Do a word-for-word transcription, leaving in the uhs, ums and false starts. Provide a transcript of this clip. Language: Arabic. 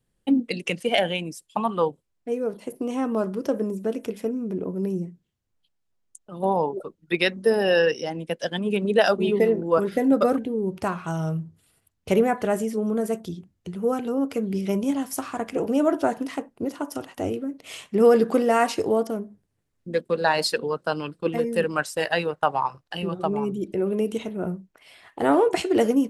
اللي كان فيها اغاني، سبحان الله. ايوه، بتحس انها مربوطة بالنسبة لك الفيلم بالأغنية. اه بجد، يعني كانت اغاني جميله قوي والفيلم و... والفيلم برضو بتاع كريم عبد العزيز ومنى زكي، اللي هو اللي هو كان بيغني لها في صحرا كده، أغنية برضو بتاعت مدحت مدحت صالح تقريبا، اللي هو لكل عاشق وطن. لكل عاشق وطن ولكل ايوه، طير مرساه، ايوه طبعا، ايوه الأغنية طبعا. دي الأغنية دي حلوة أوي. أنا عموما بحب الأغاني